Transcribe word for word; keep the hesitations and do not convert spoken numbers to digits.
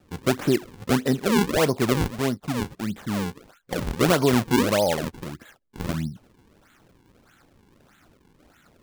Fix it. And, and in this article, they're not going too much into, uh, they're not going into it at all, actually. Um,